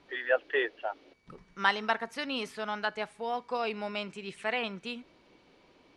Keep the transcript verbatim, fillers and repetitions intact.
di altezza. Ma le imbarcazioni sono andate a fuoco in momenti differenti?